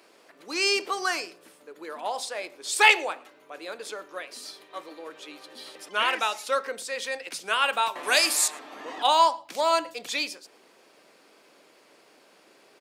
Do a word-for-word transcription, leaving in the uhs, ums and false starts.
We believe that we are all saved the same way by the undeserved grace of the Lord Jesus. It's not about circumcision. It's not about race. We're all one in Jesus.